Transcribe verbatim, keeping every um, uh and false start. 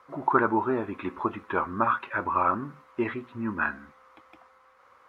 beaucoup collaboré avec les producteurs Mark Abraham, Eric Newman.